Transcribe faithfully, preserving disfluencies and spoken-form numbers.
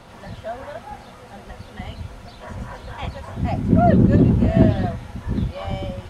Left shoulder and left leg. X, X. Good, good girl. Yay.